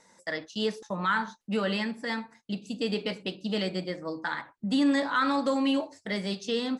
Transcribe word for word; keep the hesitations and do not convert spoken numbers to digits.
sărăcie, șomaj, violență, lipsite de perspectivele de dezvoltare. Din anul două mii optsprezece,